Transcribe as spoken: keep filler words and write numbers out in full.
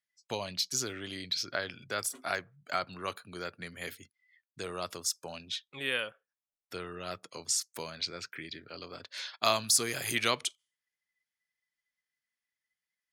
Sponge. This is a really interesting. I that's I I'm rocking with that name heavy. The Wrath of Sponge. Yeah. The Wrath of Sponge. That's creative. I love that. Um. So yeah, he dropped